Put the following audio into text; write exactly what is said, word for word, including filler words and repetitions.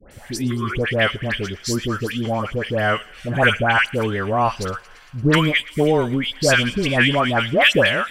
to even pick out potentially the sleepers that you want to pick out and how to backfill your roster. Bring it for week seventeen. Now, you might not get there,